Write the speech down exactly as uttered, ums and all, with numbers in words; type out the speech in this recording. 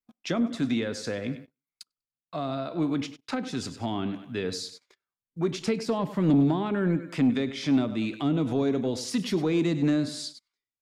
jump to the essay, uh, which touches upon this, which takes off from the modern conviction of the unavoidable situatedness